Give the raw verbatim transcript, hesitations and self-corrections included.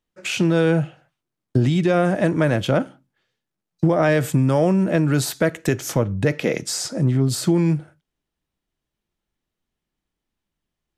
exceptional leader and manager who I have known and respected for decades. And you'll soon